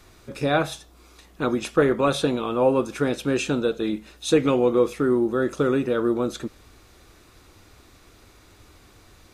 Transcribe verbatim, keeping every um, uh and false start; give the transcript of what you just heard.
Cast. Uh, we just pray your blessing on all of the transmission, that the signal will go through very clearly to everyone's computer.